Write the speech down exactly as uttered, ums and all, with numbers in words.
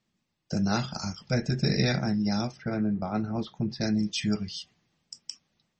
Danach arbeitete er ein Jahr für einen Warenhauskonzern in Zürich.